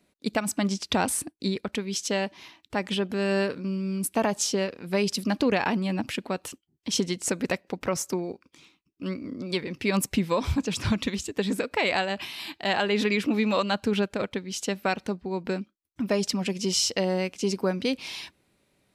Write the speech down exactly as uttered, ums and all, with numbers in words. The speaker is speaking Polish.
i tam spędzić czas i oczywiście tak, żeby starać się wejść w naturę, a nie na przykład siedzieć sobie tak po prostu, nie wiem, pijąc piwo, chociaż to oczywiście też jest okej, ale, ale jeżeli już mówimy o naturze, to oczywiście warto byłoby wejść może gdzieś, gdzieś głębiej.